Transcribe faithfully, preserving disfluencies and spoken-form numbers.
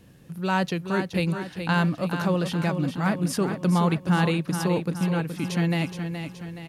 larger grouping um, of a coalition government, right? We saw it with the Māori Party, we saw it with United Future and ACT.